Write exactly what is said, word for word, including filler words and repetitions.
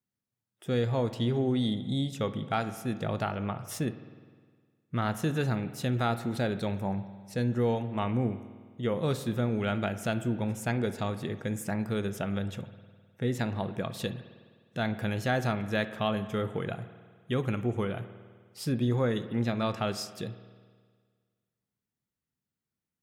最后鹈鹕以一十九比八十四吊打了马刺。马刺这场先发出赛的中锋 Sandro Mamu 有二十分五篮板三助攻三个抄截跟三颗的三分球，非常好的表现。但可能下一场 Zach Collins 就会回来，也有可能不回来，势必会影响到他的时间。